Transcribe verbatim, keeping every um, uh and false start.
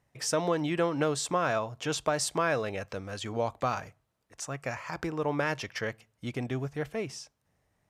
Make someone you don't know smile just by smiling at them as you walk by. It's like a happy little magic trick you can do with your face.